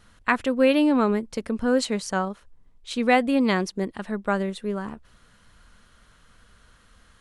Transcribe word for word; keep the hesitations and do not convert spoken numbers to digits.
After waiting a moment to compose herself, she read the announcement of her brother's relapse.